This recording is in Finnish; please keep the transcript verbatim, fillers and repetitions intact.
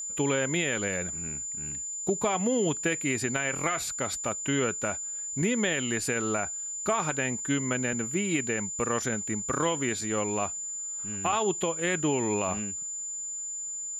tulee mieleen. Mm, mm. Kuka muu tekisi näin raskasta työtä nimellisellä kaksikymmentäviisi prosentin provisiolla, mm. autoedulla, mm.